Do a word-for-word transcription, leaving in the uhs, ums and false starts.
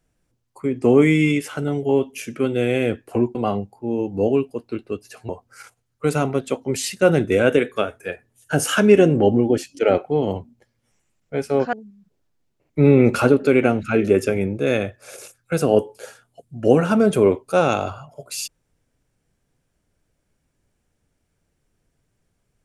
그 너희 사는 곳 주변에 볼 거 많고 먹을 것들도 정말 그래서 한번 조금 시간을 내야 될 것 같아. 한 삼 일은 머물고 싶더라고. 그래서 가, 음, 가족들이랑 갈 예정인데 그래서 어, 뭘 하면 좋을까? 혹시